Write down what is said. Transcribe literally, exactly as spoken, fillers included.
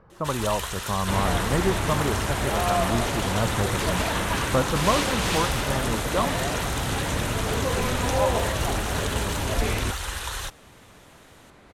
somebody else that's online. Maybe it's somebody that's checking us on YouTube and that type of thing. But the most important thing is don't...